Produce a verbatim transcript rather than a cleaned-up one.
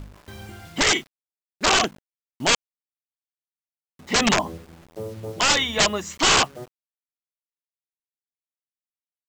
Hey! No! Ma! Tenma! I am star!